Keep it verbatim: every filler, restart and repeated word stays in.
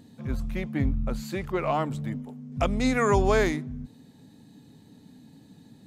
is keeping a secret arms depot a meter away